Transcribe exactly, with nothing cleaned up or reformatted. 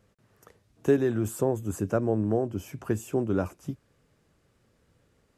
Tel est le sens de cet amendement de suppression de l'article.